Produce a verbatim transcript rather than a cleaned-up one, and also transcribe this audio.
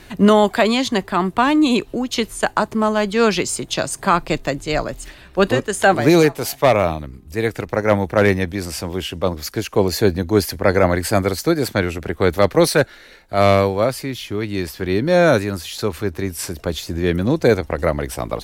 Но, конечно, компании учатся от молодежи сейчас, как это делать. Вот, вот это самое. Лилита Спаран, директор программы управления бизнесом Высшей банковской школы. Сегодня гости программы «Александр Студия». Смотрю, уже приходят вопросы. А у вас еще есть время. одиннадцать часов и тридцать, почти две минуты. Это программа «Александр».